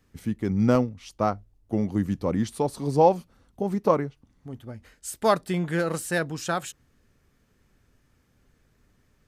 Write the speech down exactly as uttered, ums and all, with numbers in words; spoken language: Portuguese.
O Benfica não está com o Rui Vitória. Isto só se resolve com vitórias. Muito bem. Sporting recebe o Chaves.